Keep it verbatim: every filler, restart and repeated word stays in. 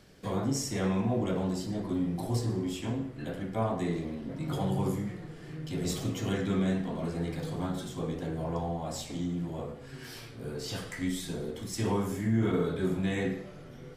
Sur l'indice, c'est un moment où la bande dessinée a connu une grosse évolution. La plupart des, des grandes revues qui avaient structuré le domaine pendant les années quatre-vingts, que ce soit Métal Hurlant, À Suivre, euh, Circus, euh, toutes ces revues euh, devenaient